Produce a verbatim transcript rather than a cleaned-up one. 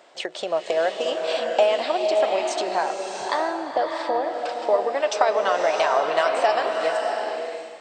through chemotherapy. And how many different weights do you have? Um, about four. Four. We're going to try one on right now. Are we not seven? Yes.